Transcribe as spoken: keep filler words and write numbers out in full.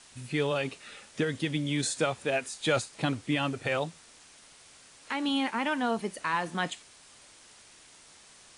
You feel like they're giving you stuff that's just kind of beyond the pale? I mean, I don't know if it's as much